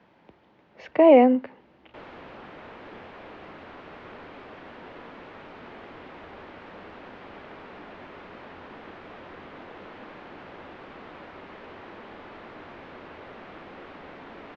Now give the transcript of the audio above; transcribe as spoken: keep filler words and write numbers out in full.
Skyeng.